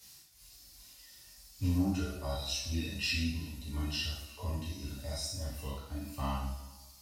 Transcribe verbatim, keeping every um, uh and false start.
Minute war das Spiel entschieden und die Mannschaft konnte ihren ersten Erfolg einfahren.